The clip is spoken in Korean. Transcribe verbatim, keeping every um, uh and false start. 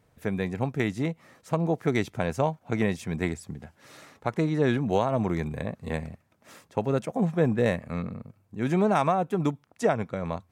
에프엠 대행진 홈페이지 선곡표 게시판에서 확인해 주시면 되겠습니다. 박대기 기자 요즘 뭐 하나 모르겠네. 예. 저보다 조금 후배인데, 음, 요즘은 아마 좀 높지 않을까요, 막.